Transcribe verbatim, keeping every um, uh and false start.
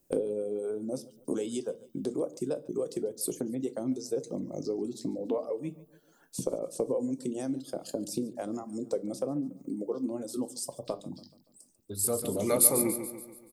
آه، ناس قليله. دلوقتي لا، دلوقتي بقت السوشيال ميديا كمان بالذات لما زودت الموضوع قوي، ف- فبقى ممكن يعمل خ- خمسين اعلان عن منتج مثلا، مجرد ان هو ينزلهم في الصفحه بتاعته مثلا. بالظبط. وبعدين اصلا